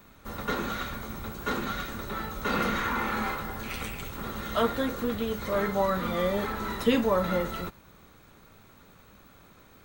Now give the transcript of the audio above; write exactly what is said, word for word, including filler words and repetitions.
I think we need three more hits. Two more hits.